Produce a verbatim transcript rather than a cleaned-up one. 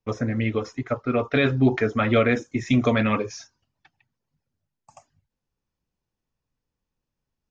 los enemigos y capturó tres buques mayores y cinco menores.